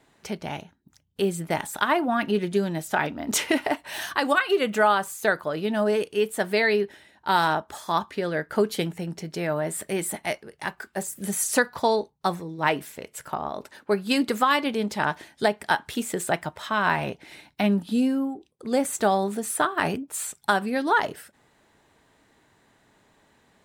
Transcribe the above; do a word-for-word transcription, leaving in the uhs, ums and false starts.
today is this. I want you to do an assignment. I want you to draw a circle. You know, it, it's a very uh, popular coaching thing to do is, is a, a, a, the circle of life, it's called, where you divide it into like uh, pieces like a pie, and you list all the sides of your life.